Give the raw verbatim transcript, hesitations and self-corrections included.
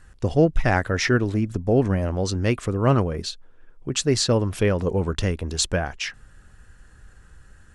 The whole pack are sure to leave the bolder animals and make for the runaways, which they seldom fail to overtake and dispatch.